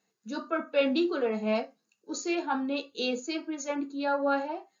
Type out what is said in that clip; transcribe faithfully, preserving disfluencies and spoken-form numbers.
जो परपेंडिकुलर है उसे हमने ए से प्रेजेंट किया हुआ है